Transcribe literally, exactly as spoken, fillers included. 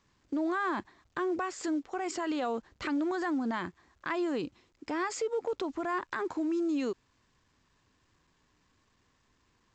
नङा, आं बासजों फरायसालियाव थांनो मोजां मोना। आयै, गासैबो गथ'फोरा आंखौ मिनियो।